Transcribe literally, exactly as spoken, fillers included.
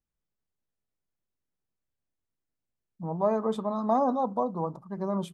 والله يا باشا، انا معايا لاب برضه، انت فاكر كده مش